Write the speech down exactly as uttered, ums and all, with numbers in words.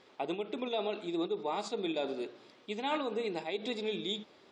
அது மட்டும் இல்லாமல் இது வந்து வாசம் இல்லாதது. இதனால் வந்து இந்த ஹைட்ரஜனில் லீக்